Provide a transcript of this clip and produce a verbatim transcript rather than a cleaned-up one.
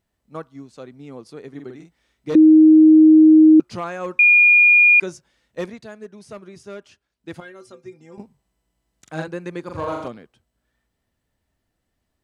not you, sorry, me also, everybody, get to try out, because every time they do some research, they find out something new, and then they make a product on it.